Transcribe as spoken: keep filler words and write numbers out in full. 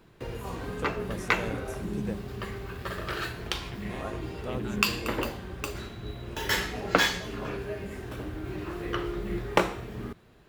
Çok basit, evet. Pide. Daha düşük.